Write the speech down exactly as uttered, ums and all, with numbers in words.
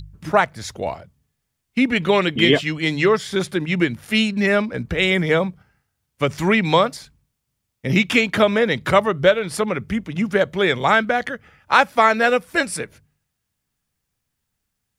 practice squad. He been going against yep. you in your system. You've been feeding him and paying him for three months, and he can't come in and cover better than some of the people you've had playing linebacker? I find that offensive.